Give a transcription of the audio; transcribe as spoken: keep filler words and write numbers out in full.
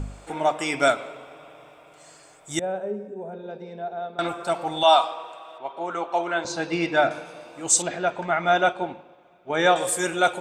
رقيبا يا أيها الذين آمنوا اتقوا الله وقولوا قولا سديدا يصلح لكم أعمالكم ويغفر لكم